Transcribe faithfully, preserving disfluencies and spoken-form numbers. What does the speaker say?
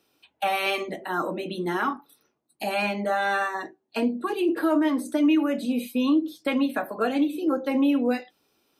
and uh, or maybe now, and uh, and put in comments. Tell me what you think. Tell me if I forgot anything, or tell me what